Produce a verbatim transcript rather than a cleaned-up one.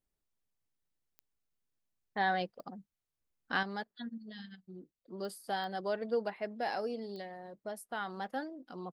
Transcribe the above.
فاهمك اه. عامة، بص انا برضو بحب قوي الباستا عامة. اما